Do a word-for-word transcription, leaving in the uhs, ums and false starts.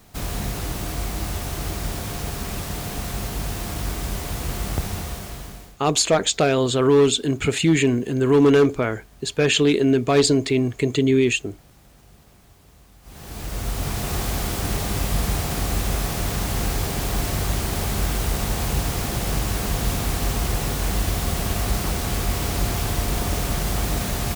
Abstract styles arose in profusion in the Roman Empire, especially in the Byzantine continuation.